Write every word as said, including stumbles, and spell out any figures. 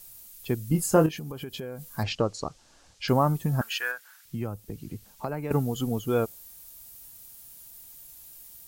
چه بیست سالشون باشه چه هشتاد سال. شما هم میتونید همیشه یاد بگیرید. حالا اگر اون موضوع موضوع